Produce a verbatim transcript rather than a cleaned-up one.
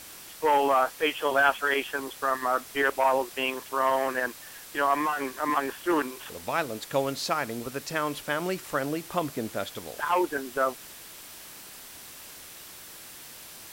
full uh, facial lacerations from uh, beer bottles being thrown, and you know, among among students. The violence coinciding with the town's family-friendly pumpkin festival. Thousands of